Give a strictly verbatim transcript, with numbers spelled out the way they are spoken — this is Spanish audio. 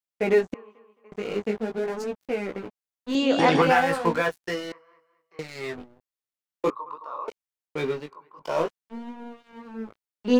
Pero sí, ese, ese juego era muy chévere. ¿Y, ¿Y alguna vez jugaste eh, por computador? ¿Juegos de computador? Mm,